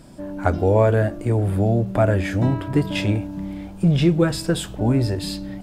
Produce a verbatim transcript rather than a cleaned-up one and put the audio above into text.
Agora eu vou para junto de ti e digo estas coisas,